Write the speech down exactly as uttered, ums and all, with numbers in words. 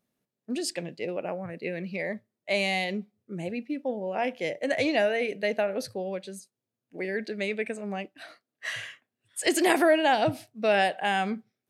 I'm just going to do what I want to do in here. And maybe people will like it. And, you know, they, they thought it was cool, which is weird to me because I'm like, it's, it's never enough. But um,